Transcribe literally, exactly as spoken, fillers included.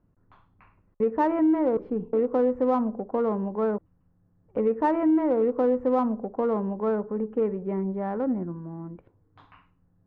Ebika by'emmere ki ebikozesebwa mu kukola omugoyo? Ebika by'emmere ebikozesebwa mu kukola omugoyo kuliko ebijanjaalo ne lumonde.